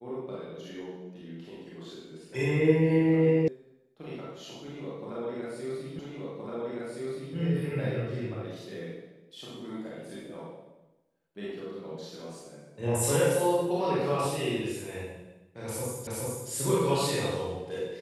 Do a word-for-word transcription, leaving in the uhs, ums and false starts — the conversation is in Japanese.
ヨーロッパでの需要っていう研究をしててですね、えー、とにかく食にはこだわりが強すぎる、食にはこだわりが強すぎて、大学院まで来て、食文化についての勉強とかをしてますね。でもそれはそこまで詳しいですね。なんかそ、そすごい詳しいなと思って。